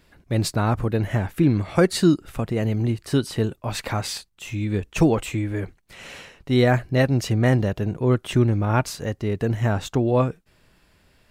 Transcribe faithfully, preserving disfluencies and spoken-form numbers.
men snarere på den her filmhøjtid, for det er nemlig tid til Oscars tyve toogtyve. Det er natten til mandag den otteogtyvende marts, at den her store